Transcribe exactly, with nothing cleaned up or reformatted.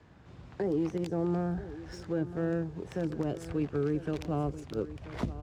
I use these on my Swiffer. It says wet sweeper refill cloths, but